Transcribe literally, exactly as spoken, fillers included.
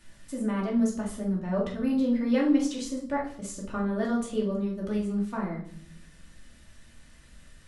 Missus Madden was bustling about, arranging her young mistress's breakfast upon a little table near the blazing fire.